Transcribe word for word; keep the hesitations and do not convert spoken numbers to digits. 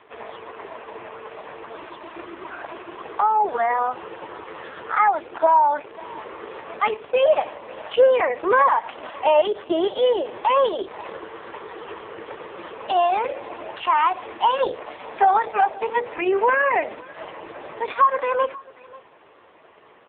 Oh, well, I was close. I see it. Here, look. A T E, eight. And cat, eight. So it must be the three words. But how do they make